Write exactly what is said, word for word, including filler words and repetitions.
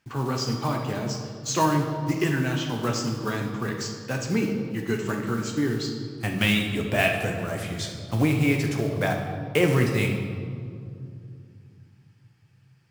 Pro Wrestling Podcast, starring the International Wrestling Grand Prix. That's me, your good friend Curtis Spears. And me, your bad friend Rafe Houston. And we're here to talk about everything